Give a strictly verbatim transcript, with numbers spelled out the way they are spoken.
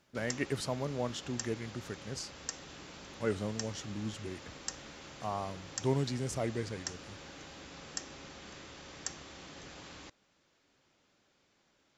Like if someone wants to get into fitness or if someone wants to lose weight, um, दोनों चीज़ें side by side होती हैं.